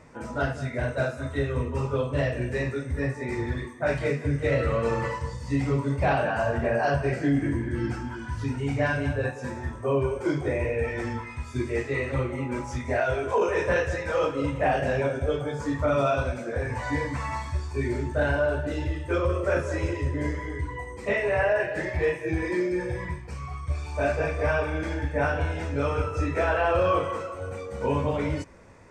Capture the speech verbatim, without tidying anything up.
街が助けを求める連続転生駆け抜けろ地獄からやってくる死神たちを撃て全ての命が俺たちの味方がぶとしパワーのスーパービートマシンヘラクレス戦う神の力を思い